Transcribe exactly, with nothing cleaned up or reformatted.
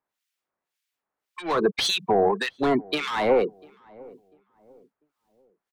Who are the people that went M I A?